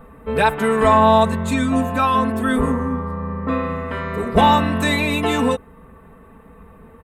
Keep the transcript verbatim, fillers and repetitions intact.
And after all that you've gone through, the one thing you hope